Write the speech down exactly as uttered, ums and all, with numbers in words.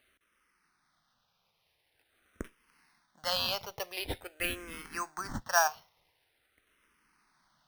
дай эту табличку дэнни ее быстро